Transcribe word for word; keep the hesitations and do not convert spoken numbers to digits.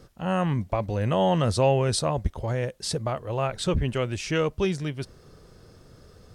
I'm babbling on as always, so I'll be quiet, sit back, relax. Hope you enjoyed the show. Please leave us